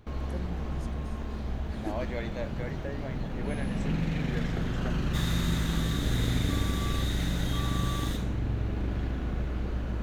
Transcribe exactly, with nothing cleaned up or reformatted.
No, yo ahorita, yo ahorita imagino que bueno, en ese universo está.